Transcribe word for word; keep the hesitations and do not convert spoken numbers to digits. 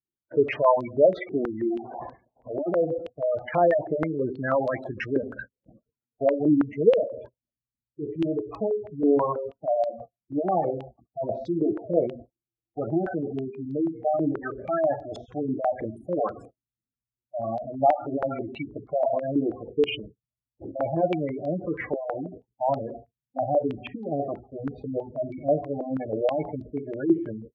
So Charlie does for you. A lot of uh, kayak anglers now like to drift. Well, when you drift, if you were to put your uh, line on a single point, what happens is you may find that your kayak will swing back and forth uh, and not allow you to keep the proper angle for fishing. By having an anchor trolley on it, by having two anchor points on the anchor line in a Y configuration,